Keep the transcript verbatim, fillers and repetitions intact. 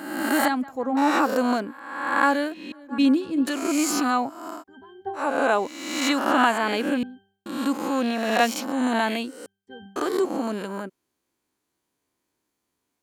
गोजाम खरंआव हाबदोंमोन आरो बिनि इन्जुरफोरनि सिङाव गोबां दावहाफोराव जिउ खोमाजानायफोरनि दुखुनि मोन्दांथिखौ नुनानै जोबोद दुखु मोनदोंमोन।